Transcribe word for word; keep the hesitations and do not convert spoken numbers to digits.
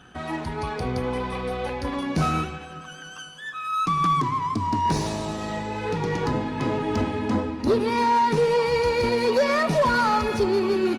夜里炎黄金